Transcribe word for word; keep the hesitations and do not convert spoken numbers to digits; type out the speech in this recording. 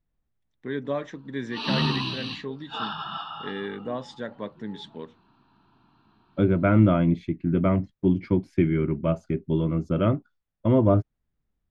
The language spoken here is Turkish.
Böyle daha çok bir de zeka gerektiren bir şey olduğu için e, daha sıcak baktığım bir spor. Aga ben de aynı şekilde. Ben futbolu çok seviyorum basketbola nazaran. Ama